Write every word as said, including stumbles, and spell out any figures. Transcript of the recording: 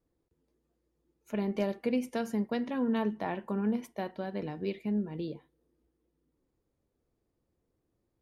Frente al Cristo se encuentra un altar con una estatua de la Virgen María.